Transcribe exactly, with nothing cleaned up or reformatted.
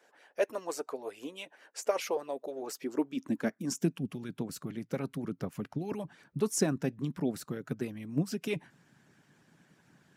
етномузикологині, старшого наукового співробітника Інституту литовської літератури та фольклору, доцента Дніпровської академії музики,